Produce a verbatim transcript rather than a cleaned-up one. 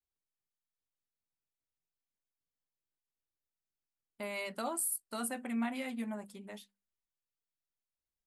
Eh, dos, dos de primaria y uno de kinder.